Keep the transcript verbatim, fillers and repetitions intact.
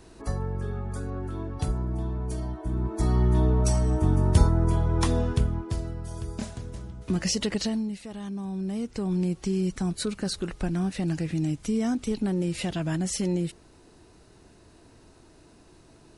Makasitraka trano ny fiarahanao aminay eto amin'ny ity tantsoroka skolompanao ny fianakaviana ity an tirina ny fiarabana sy ny